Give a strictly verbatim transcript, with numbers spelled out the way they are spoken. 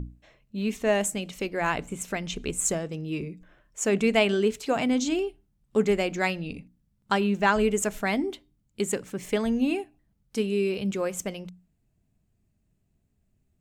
You first need to figure out if this friendship is serving you. So do they lift your energy or do they drain you? Are you valued as a friend? Is it fulfilling you? Do you enjoy spending